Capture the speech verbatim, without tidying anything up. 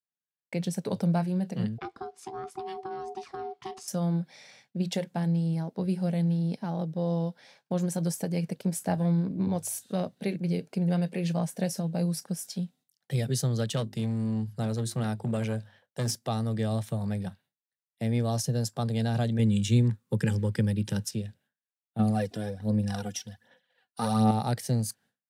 keďže sa tu o tom bavíme, tak mm. som vyčerpaný alebo vyhorený, alebo môžeme sa dostať aj k takým stavom moc, kde, keď máme príliš veľa stresu alebo aj úzkosti. Ja by som začal tým, narazil by som na Jakuba, že ten spánok je alfa omega. A my vlastne ten spánok nenahradíme ničím, okrem hlbokej meditácie. Ale aj to je veľmi náročné. A ak chcem